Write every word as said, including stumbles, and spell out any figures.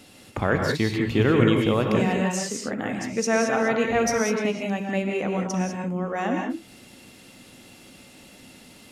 parts to your computer when you feel like it? Yeah, that's super nice because I was already I was already thinking like maybe I want to have more RAM.